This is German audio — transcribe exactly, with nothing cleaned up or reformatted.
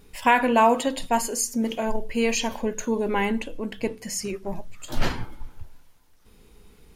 Die Frage lautet, was ist mit europäischer Kultur gemeint und gibt es sie überhaupt?